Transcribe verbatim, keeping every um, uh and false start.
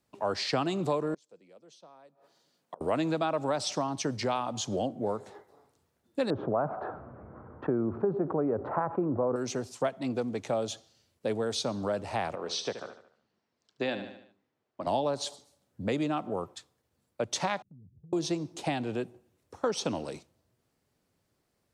are shunning voters for the other side, are running them out of restaurants or jobs, won't work. Then it's left to physically attacking voters or threatening them because they wear some red hat or a sticker. Then, when all that's maybe not worked, attack the opposing candidate personally.